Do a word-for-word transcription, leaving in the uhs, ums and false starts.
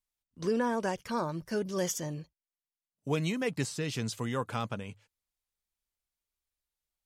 Blue Nile dot com, code LISTEN. When you make decisions for your company,